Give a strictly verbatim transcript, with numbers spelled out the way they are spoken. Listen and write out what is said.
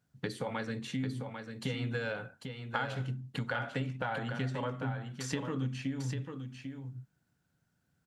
pessoal mais antigo, pessoal mais antigo que ainda, que ainda acha que, que o cara tem que estar ali, que é só vai ser produtivo, ser produtivo.